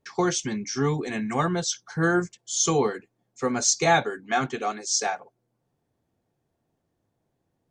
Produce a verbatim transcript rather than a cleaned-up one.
horseman drew an enormous curved sword from a scabbard mounted on his saddle.